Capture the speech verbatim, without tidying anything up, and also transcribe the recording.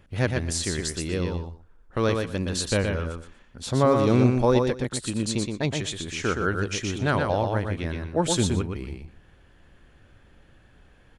You had been seriously ill. Her life had been despaired of. Somehow the young Polytechnic student seemed anxious to assure her that she was now all right again, or soon would be.